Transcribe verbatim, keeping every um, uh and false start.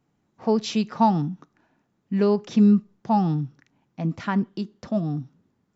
Ho Chee Kong Low Kim Pong and Tan I Tong